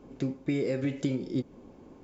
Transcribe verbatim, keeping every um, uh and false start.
to pay everything in